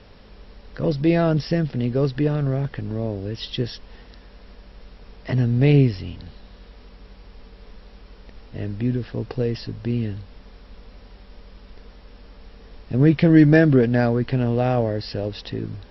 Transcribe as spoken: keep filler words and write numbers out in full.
Goes beyond symphony, goes beyond rock and roll. It's just an amazing and beautiful place of being. And we can remember it now, we can allow ourselves to.